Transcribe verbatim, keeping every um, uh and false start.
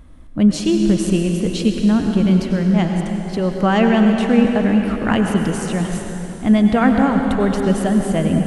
When she perceives that she cannot get into her nest, she will fly around the tree uttering cries of distress, and then dart off towards the sun setting.